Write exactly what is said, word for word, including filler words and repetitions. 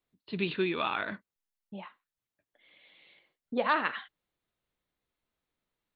to be who you are. Yeah. Yeah.